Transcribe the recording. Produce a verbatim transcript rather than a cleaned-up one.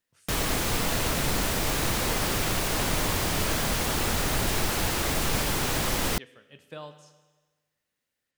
Different. It felt